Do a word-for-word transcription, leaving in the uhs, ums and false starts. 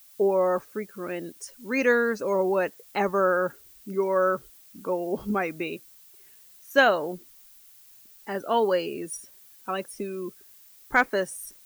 or frequent readers or whatever your goal might be. So, as always, I like to preface